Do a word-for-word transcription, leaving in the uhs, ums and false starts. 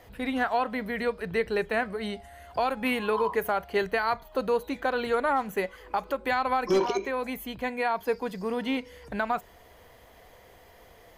Free हैं और भी वीडियो देख लेते हैं और भी लोगों के साथ खेलते हैं। आप तो दोस्ती कर लियो ना हमसे, अब तो प्यार वार की बातें होगी, सीखेंगे आपसे कुछ। गुरुजी नमस्ते।